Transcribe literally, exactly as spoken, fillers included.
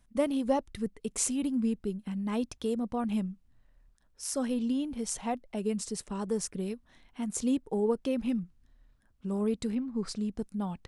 Then he wept with exceeding weeping, and night came upon him. So he leaned his head against his father's grave, and sleep overcame him. Glory to him who sleepeth not,